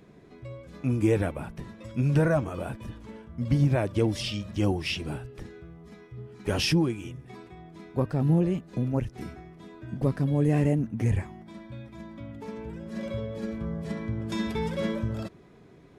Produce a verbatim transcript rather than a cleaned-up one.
Gera bat, drama bat, bira jauzi jauzi bat. Kasu egin. Guacamole o muerte. Guacamolearen gerra.